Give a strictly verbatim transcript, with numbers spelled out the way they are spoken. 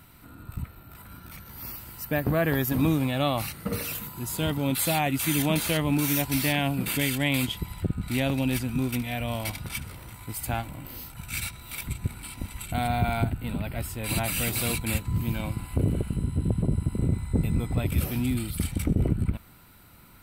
This back rudder isn't moving at all. The servo inside, you see the one servo moving up and down with great range. The other one isn't moving at all. This top one. Uh, you know, like I said, when I first opened it, you know, it looked like it's been used.